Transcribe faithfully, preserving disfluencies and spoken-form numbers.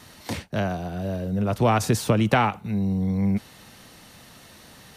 eh, nella tua sessualità mh,